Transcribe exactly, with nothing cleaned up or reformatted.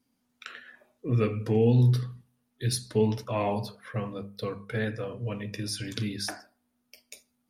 The bolt is pulled out from the torpedo when it is released.